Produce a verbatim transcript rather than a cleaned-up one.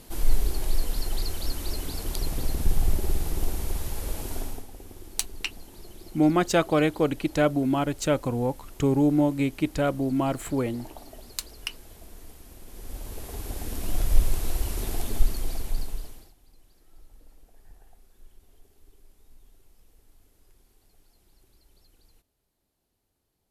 Muma chakore kod kitabu mar chakruok to rumo gi kitabu mar fweny.